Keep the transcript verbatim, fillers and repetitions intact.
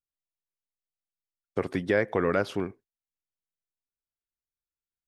Tortilla de color azul.